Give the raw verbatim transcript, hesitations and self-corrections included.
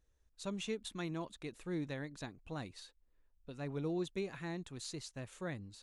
Some ships may not get through their exact place, but they will always be at hand to assist their friends.